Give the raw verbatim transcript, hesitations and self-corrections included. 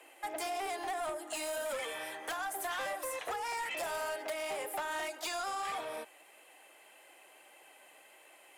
I didn't know you. Lost times, where gone they find you?